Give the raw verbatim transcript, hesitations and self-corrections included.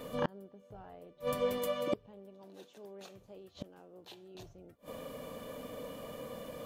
and the side, depending on which orientation I will be using.